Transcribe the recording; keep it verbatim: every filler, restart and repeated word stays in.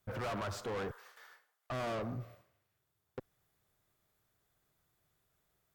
throughout my story. Um,